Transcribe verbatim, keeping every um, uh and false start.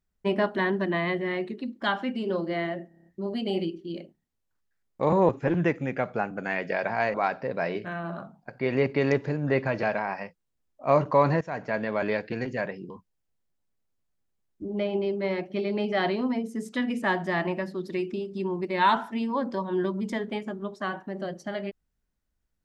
देखने का प्लान बनाया जाए, क्योंकि काफी दिन हो गया है, मूवी नहीं देखी है। ओह, फिल्म देखने का प्लान बनाया जा रहा है, बात है भाई। हाँ। अकेले अकेले फिल्म देखा जा रहा है। और कौन है साथ जाने वाले, अकेले जा रही हो? नहीं नहीं, मैं अकेले नहीं जा रही हूँ, मेरी सिस्टर के साथ जाने का सोच रही थी कि मूवी दे, आप फ्री हो तो हम लोग भी चलते हैं, सब लोग साथ में तो अच्छा लगेगा।